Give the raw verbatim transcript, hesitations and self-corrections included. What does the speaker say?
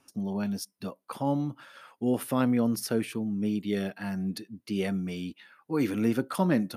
awareness dot com, or find me on social media and D M me, or even leave a comment